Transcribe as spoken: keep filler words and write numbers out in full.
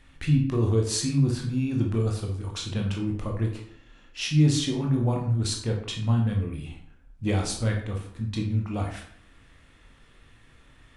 people who had seen with me the birth of the Occidental Republic, she is the only one who has kept in my memory the aspect of continued life.